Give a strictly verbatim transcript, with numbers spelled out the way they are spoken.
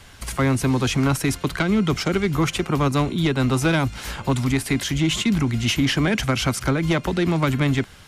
W trwającym od osiemnastej spotkaniu do przerwy goście prowadzą jeden do zera. O dwudziestej trzydzieści drugi dzisiejszy mecz warszawska Legia podejmować będzie